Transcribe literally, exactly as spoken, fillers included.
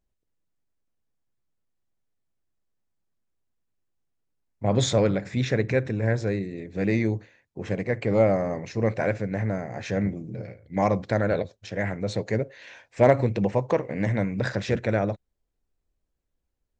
ما بص هقول لك في شركات اللي هي زي فاليو وشركات كده مشهوره. انت عارف ان احنا عشان المعرض بتاعنا له علاقه بمشاريع هندسه وكده، فانا كنت بفكر ان احنا ندخل شركه لها علاقه